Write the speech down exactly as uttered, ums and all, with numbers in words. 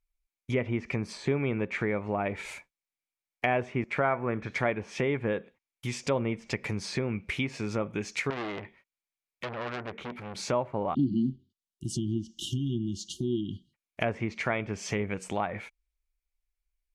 yet he's consuming the tree of life. As he's traveling to try to save it, he still needs to consume pieces of this tree in order to keep himself alive. Mm-hmm. So he's killing this tree as he's trying to save its life.